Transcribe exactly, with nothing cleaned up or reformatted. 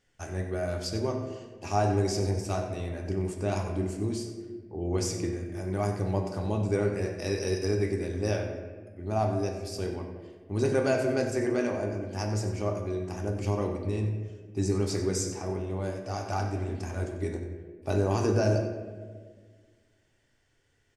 هناك بقى في سيبا لحد ما اجي مثلا الساعه اتنين اديله المفتاح واديله فلوس وبس كده. يعني واحد كان مض كان مضى اعدادي كده اللعب، الملعب اللعب في السايبر. ومذاكره بقى في بقى تذاكر بقى لو قبل الامتحان مثلا بشهر، قبل الامتحانات بشهر او باتنين تلزم نفسك بس تحاول اللي هو تع- تعدي من الامتحانات وكده. بعد لو حاطط ده لا.